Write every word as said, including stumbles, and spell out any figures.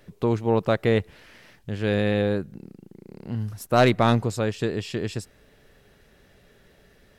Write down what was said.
To už bolo také, že starý pánko sa ešte, ešte, ešte